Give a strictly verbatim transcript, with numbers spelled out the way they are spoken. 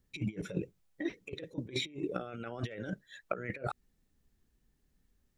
দিয়ে ফেলে। এটা খুব বেশি আ নেওয়া যায় না। কারণ এটা